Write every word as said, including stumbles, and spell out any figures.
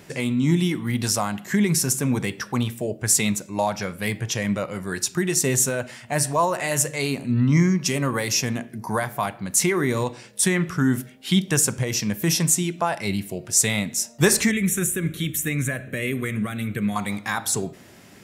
A newly redesigned cooling system with a twenty-four percent larger vapor chamber over its predecessor, as well as a new generation graphite material to improve heat dissipation efficiency by eighty-four percent. This cooling system keeps things at bay when running demanding apps or